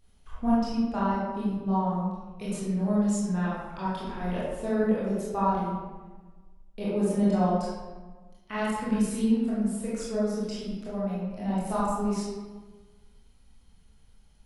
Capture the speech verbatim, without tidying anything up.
twenty-five feet long, its enormous mouth occupied a third of its body. It was an adult, as could be seen from the six rows of teeth forming an isosceles